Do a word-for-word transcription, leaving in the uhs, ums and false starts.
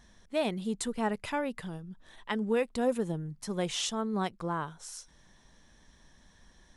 Then he took out a currycomb and worked over them till they shone like glass.